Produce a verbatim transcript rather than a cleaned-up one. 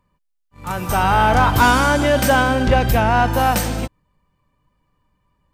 Antara Anyer dan Jakarta.